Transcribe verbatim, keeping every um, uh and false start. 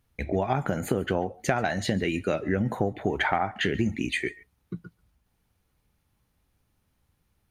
美国阿肯色州加兰县的一个人口普查指定地区。